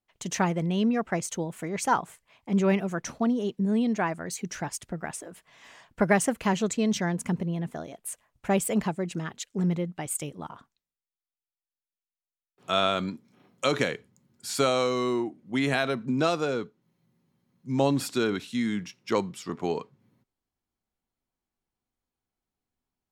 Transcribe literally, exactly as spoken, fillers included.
to try the Name Your Price tool for yourself and join over twenty-eight million drivers who trust Progressive. Progressive Casualty Insurance Company and Affiliates. Price and coverage match limited by state law. Um. Okay, so we had another monster, huge jobs report.